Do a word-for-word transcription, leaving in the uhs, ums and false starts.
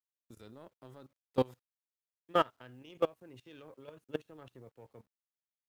זה לא עבד טוב. תשמע, אני באופן אישי לא לא לא השתמשתי בפוקו